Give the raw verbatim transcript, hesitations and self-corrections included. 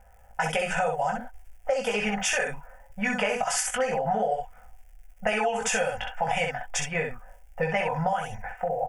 I gave her one. They gave him two. You gave us three or more. They all returned from him to you, though they were mine before.